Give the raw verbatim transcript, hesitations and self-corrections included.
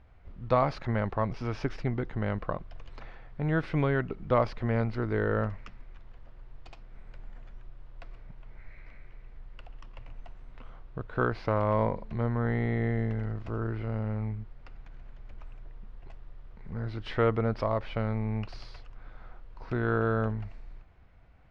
DOS command prompt. This is a sixteen bit command prompt. And your familiar DOS commands are there. Recursal, memory, version. There's a trib and its options. Clear.